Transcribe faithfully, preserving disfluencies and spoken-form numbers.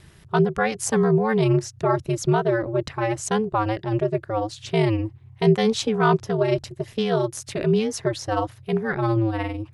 On the bright summer mornings, Dorothy's mother would tie a sunbonnet under the girl's chin, and then she romped away to the fields to amuse herself in her own way.